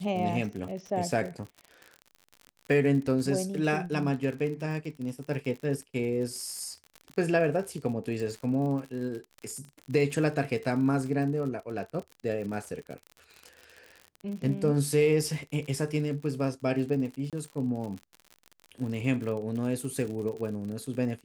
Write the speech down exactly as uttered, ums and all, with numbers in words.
Un ejemplo, Exacto. exacto. Pero entonces la, la Buenísimo. mayor ventaja que tiene esta tarjeta es que es, pues la verdad, sí, como tú dices, como el- es de hecho la tarjeta más grande o la, o la top de Mastercard. Ujú, Entonces, e- esa tiene pues vas- varios beneficios como un ejemplo, uno de sus seguros, bueno, uno de sus beneficios